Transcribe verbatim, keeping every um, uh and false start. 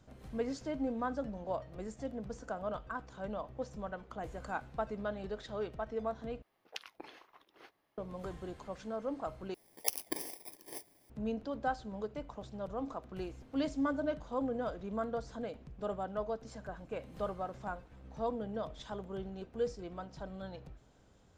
Magistrate ni manjak bungo magistrate ni busakang no athaino postmortem khlaijaka patimani riksawi patima thani mongoi buri correctional room ka police Mintu das mungote correctional room ka police police manjane khong no remand sane dorbar nogo tisaka hangke dorbar phang khong no salburi ni police remand chanani